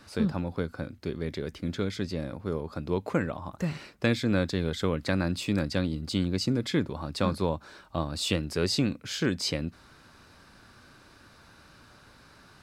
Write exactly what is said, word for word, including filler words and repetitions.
所以他们会很对为这个停车事件会有很多困扰哈。对，但是呢，这个首尔江南区呢将引进一个新的制度哈，叫做呃选择性事前